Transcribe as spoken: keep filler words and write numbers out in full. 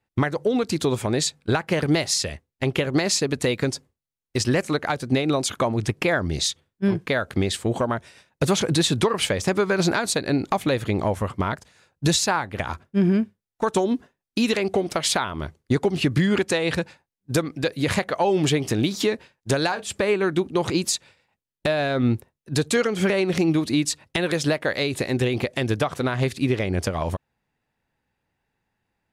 Maar de ondertitel ervan is La Kermesse. En kermesse betekent, is letterlijk uit het Nederlands gekomen, de kermis. Mm. Een kerkmis vroeger, maar het was dus het dorpsfeest. Hebben we wel eens een uitzending, een aflevering over gemaakt. De Sagra. Mm-hmm. Kortom, iedereen komt daar samen. Je komt je buren tegen. De, de, je gekke oom zingt een liedje. De luidspeler doet nog iets. Um, de turnvereniging doet iets. En er is lekker eten en drinken. En de dag daarna heeft iedereen het erover.